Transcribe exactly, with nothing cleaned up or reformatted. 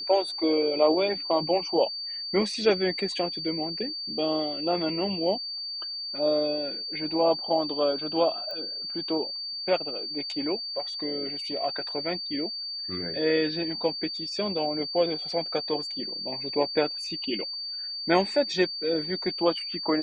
Je pense que la Wave fera un bon choix. Mais aussi, j'avais une question à te demander. Ben, là, maintenant, moi, euh, je dois prendre, je dois euh, plutôt perdre des kilos parce que je suis à quatre-vingts kilos Ouais. et j'ai une compétition dans le poids de soixante-quatorze kilos. Donc, je dois perdre six kilos. Mais en fait, j'ai euh, vu que toi, tu t'y connais